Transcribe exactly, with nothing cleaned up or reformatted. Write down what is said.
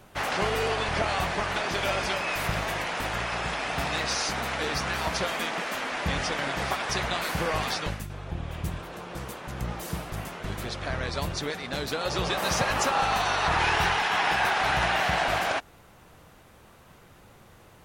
Brilliant car from Mesut Ozil. This is now turning into an emphatic night for Arsenal. Lucas Perez onto it, he knows Ozil's in the centre.